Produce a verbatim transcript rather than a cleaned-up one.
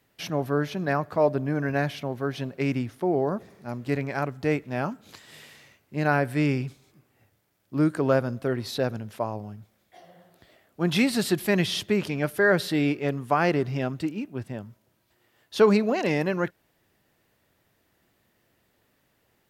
Version, now called the New International Version eighty-four. I'm getting out of date now. N I V, Luke eleven thirty-seven and following. When Jesus had finished speaking, a Pharisee invited him to eat with him. So he went in and